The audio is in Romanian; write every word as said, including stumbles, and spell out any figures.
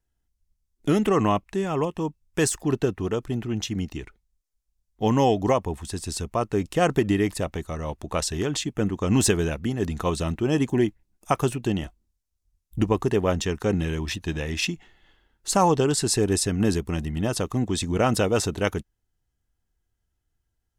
Într-o noapte a luat-o pe scurtătură printr-un cimitir. O nouă groapă fusese săpată chiar pe direcția pe care o apucase el și, pentru că nu se vedea bine din cauza întunericului, a căzut în ea. După câteva încercări nereușite de a ieși, s-a hotărât să se resemneze până dimineața, când cu siguranță avea să treacă